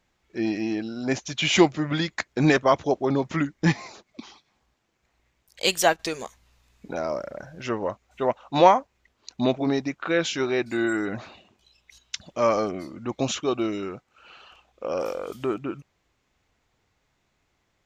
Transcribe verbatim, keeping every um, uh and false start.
Et l'institution publique n'est pas propre non plus. Exactement. Ah ouais, ouais, je vois, je vois. Moi, mon premier décret serait de, euh, de construire de, euh, de, de,